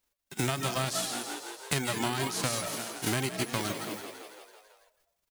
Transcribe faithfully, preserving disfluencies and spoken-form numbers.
Nonetheless, in the minds of many people in